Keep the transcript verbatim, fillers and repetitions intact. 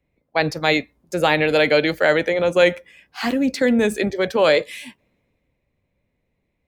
went to my designer that I go to for everything, and I was like, how do we turn this into a toy?